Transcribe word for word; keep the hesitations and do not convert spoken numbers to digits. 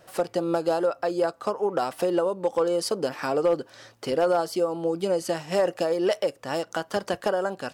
afartan magaalo ayaa kor u dhaafay laba boqol iyo soddon xaaladood tiradaasi oo muujinaysa heerka ay la eg tahay qatarta ka dhalan karta